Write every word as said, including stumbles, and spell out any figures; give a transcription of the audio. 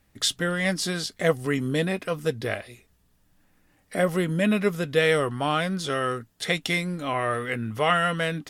experiences every minute of the day. Every minute of the day our minds are taking our environment